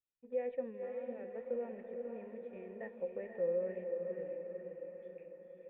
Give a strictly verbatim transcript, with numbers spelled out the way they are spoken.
Lyakyo mu mawanga agasoba mu kikumi mu kyenda okwetooloola eggulu.